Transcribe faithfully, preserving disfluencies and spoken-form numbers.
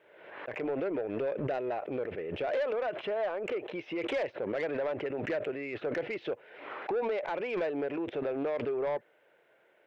Da che mondo è mondo? Dalla Norvegia. E allora c'è anche chi si è chiesto, magari davanti ad un piatto di stoccafisso, come arriva il merluzzo dal nord Europa